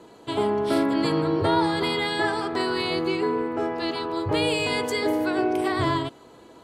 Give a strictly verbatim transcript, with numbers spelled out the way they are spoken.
And in the morning I'll be with you, but it will be a different kind.